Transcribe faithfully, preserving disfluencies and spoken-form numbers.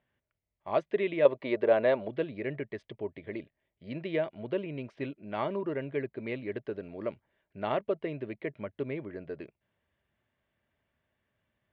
ஆஸ்திரேலியாவுக்கு எதிரான முதல் இரண்டு டெஸ்ட் போட்டிகளில் இந்தியா முதல் இன்னிங்ஸில் நானூறு ரன்களுக்கு மேல் எடுத்ததன் மூலம் நாற்பத்து ஐந்து விக்கெட் மட்டுமே விழுந்தது.